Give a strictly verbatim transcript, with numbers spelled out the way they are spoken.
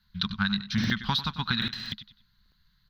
Hani çünkü post apokaliptik